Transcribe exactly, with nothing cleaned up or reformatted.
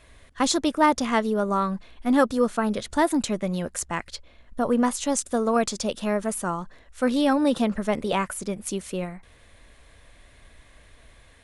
I shall be glad to have you along, and hope you will find it pleasanter than you expect, but we must trust the Lord to take care of us all, for He only can prevent the accidents you fear.